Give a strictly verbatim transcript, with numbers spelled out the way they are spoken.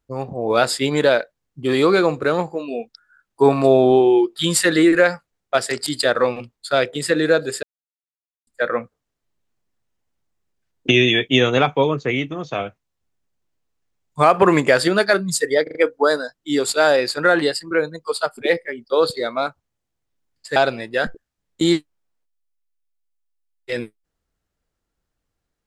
No jodas, sí, mira, yo digo que compremos como, como quince libras para hacer chicharrón, o sea, quince libras de chicharrón. ¿Y, y dónde las puedo conseguir? Tú no sabes. Joda, por mi casa hay una carnicería que es buena, y o sea, eso en realidad siempre venden cosas frescas y todo, se llama carne, ¿ya? Y en-